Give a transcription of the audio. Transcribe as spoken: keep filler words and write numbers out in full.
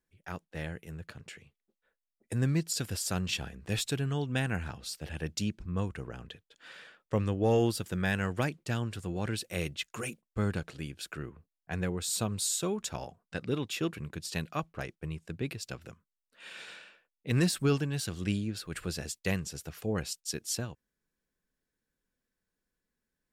out there in the country. In the midst of the sunshine, there stood an old manor house that had a deep moat around it. From the walls of the manor right down to the water's edge, great burdock leaves grew, and there were some so tall that little children could stand upright beneath the biggest of them. In this wilderness of leaves, which was as dense as the forests itself,